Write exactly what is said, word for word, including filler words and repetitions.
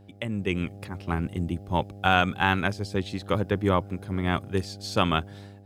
ending Catalan indie pop. Um, and as I said, she's got her debut album coming out this summer.